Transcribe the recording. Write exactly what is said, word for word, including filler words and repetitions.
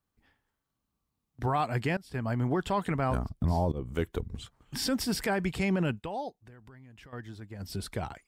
brought against him. I mean, we're talking about yeah, and all the victims. Since this guy became an adult, they're bringing charges against this guy.